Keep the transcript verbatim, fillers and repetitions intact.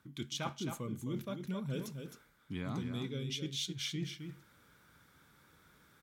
den Chapel vom Buch weggenommen hat. Ja. Und dann mega in Shit, Shit, Shit.